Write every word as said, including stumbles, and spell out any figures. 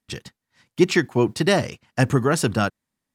Get your quote today at Progressive dot com.